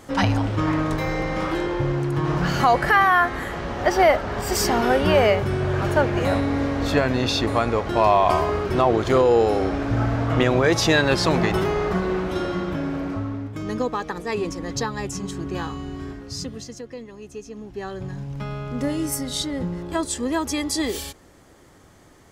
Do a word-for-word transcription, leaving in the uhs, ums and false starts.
哎呦，好看啊，而且是小荷叶，好特别哦。既然你喜欢的话，那我就勉为其难的送给你。能够把挡在眼前的障碍清除掉，是不是就更容易接近目标了呢？你的意思是要除掉监制？